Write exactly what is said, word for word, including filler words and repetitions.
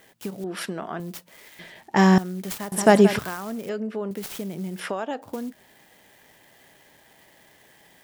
gerufen. Und ähm, das hat zwar die Frauen irgendwo ein bisschen in den Vordergrund